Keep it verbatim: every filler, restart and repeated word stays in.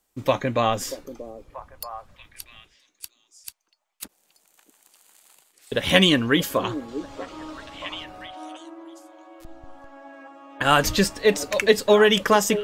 Fucking boss. Fucking boss. Fucking boss. Bit of Henny and Reefer. Uh, it's just, it's, it's already classic